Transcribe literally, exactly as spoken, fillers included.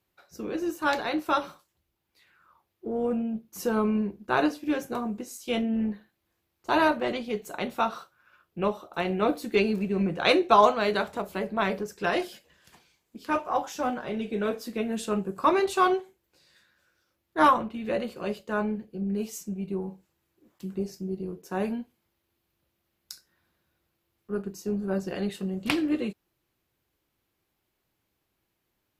So ist es halt einfach. Und ähm, da das Video jetzt noch ein bisschen Zeit hat, werde ich jetzt einfach noch ein Neuzugänge-Video mit einbauen, weil ich gedacht habe, vielleicht mache ich das gleich. Ich habe auch schon einige Neuzugänge schon bekommen schon. Ja, und die werde ich euch dann im nächsten Video, im nächsten Video zeigen. Oder beziehungsweise eigentlich schon in diesem Video.